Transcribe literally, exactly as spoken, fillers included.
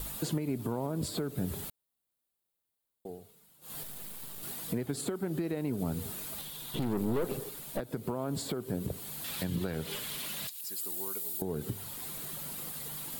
Jesus made a bronze serpent. And if a serpent bit anyone, he would look at the bronze serpent and live. This is the word of the Lord.